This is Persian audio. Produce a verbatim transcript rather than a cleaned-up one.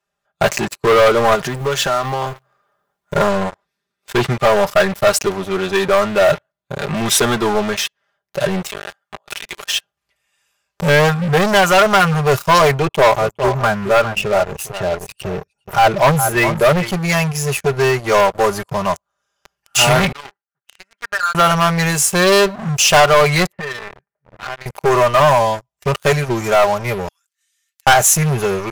اتلتیکو رئال مادرید باشه، اما فکر میکنم آخرین فصل حضور زیدان در موسم دومش در این تیم مادریدی باشه. به این نظر من رو بخوای دو تا دو منظر میشه بررسی کرد که الان زیدانی که بی‌انگیزه شده یا بازیکن‌ها. چیزی که به نظر من میرسه شرایط همین کرونا چون خیلی روی روانی با تأثیر میذاره روی